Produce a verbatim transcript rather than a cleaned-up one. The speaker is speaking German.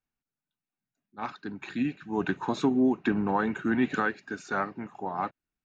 Nach dem Krieg wurde Kosovo dem neuen Königreich der Serben, Kroaten